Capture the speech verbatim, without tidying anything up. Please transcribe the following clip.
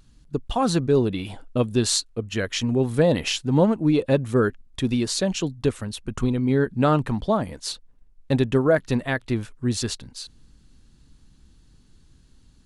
The plausibility of this objection will vanish the moment we advert to the essential difference between a mere non-compliance and a direct and active resistance.